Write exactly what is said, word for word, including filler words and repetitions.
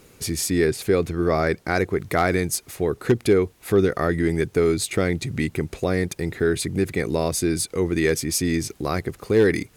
S E C has failed to provide adequate guidance for crypto, further arguing that those trying to be compliant incur significant losses over the S E C's lack of clarity.